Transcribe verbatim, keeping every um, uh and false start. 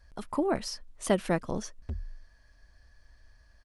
"Of course," said Freckles.